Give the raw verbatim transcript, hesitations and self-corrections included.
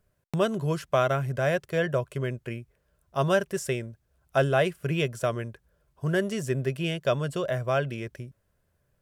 सुमन घोष पारां हिदायत कयल documentary Amartya Sen: a life re-examined हुननि जी ज़िंदगी ऐं कम जो अहवालु ॾिए थी।